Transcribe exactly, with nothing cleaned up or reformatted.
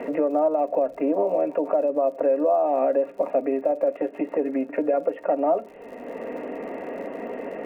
Regional Aquatim, în momentul în care va prelua responsabilitatea acestui serviciu de apă și canal.